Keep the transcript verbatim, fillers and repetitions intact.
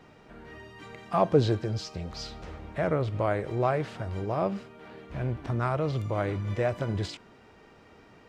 opposite instincts. Eros by life and love, and Thanatos by death and destruction.